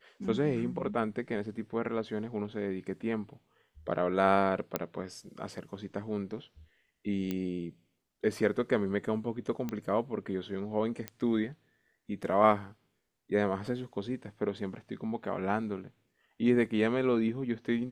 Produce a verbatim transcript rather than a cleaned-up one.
Entonces es Ujú. importante que en ese tipo de relaciones uno se dedique tiempo para hablar, para pues hacer cositas juntos. Y es cierto que a mí me queda un poquito complicado porque yo soy un joven que estudia y trabaja y además hace sus cositas, pero siempre estoy como que hablándole. Y desde que ella me lo dijo, yo estoy